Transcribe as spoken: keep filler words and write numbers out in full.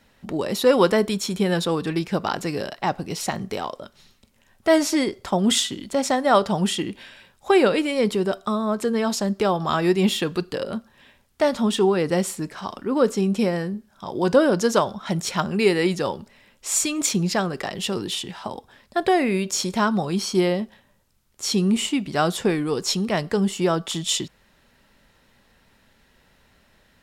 所以我在第七天的时候我就立刻把这个 app 给删掉了。但是同时在删掉的同时会有一点点觉得啊，真的要删掉吗？有点舍不得。但同时我也在思考，如果今天我都有这种很强烈的一种心情上的感受的时候，那对于其他某一些情绪比较脆弱、情感更需要支持，